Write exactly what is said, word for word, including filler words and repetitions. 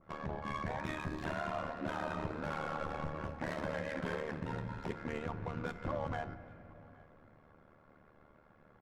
And it's no, no, no. Hey baby, pick me up when the torment